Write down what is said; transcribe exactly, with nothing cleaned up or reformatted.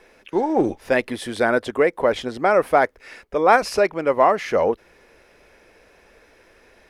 Ooh. Thank you, Susanna. It's a great question. As a matter of fact, the last segment of our show